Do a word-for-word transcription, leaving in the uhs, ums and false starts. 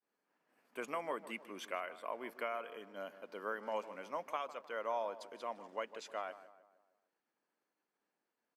There's no more deep blue skies. All we've got in, uh, at the very most, when there's no clouds up there at all, it's, it's almost white to sky.